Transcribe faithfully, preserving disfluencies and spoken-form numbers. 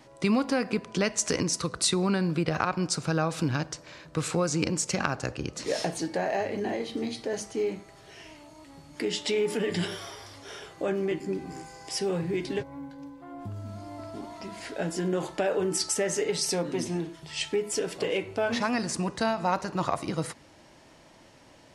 Die Mutter gibt letzte Instruktionen, wie der Abend zu verlaufen hat, bevor sie ins Theater geht. Ja, also da erinnere ich mich, dass die gestiefelt und mit so Hütle, also noch bei uns gesessen ist, so ein bisschen spitz auf der Eckbank. Schangeles Mutter wartet noch auf ihre